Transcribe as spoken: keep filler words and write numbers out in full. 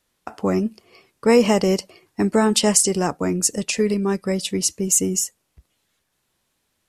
Lapwing, grey-headed and brown-chested lapwings are truly migratory species.